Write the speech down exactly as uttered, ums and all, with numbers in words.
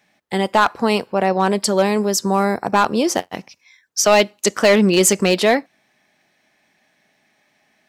And at that point, what I wanted to learn was more about music. So I declared a music major.